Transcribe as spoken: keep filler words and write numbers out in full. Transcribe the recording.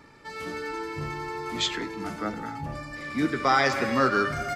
You straightened my brother out. You devised the murder